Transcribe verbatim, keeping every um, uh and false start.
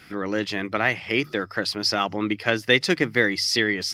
religion, but I hate their Christmas album because they took it very seriously.